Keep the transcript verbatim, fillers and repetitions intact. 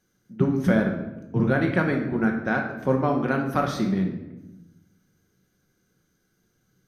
d'un ferm orgànicament connectat forma un gran farciment.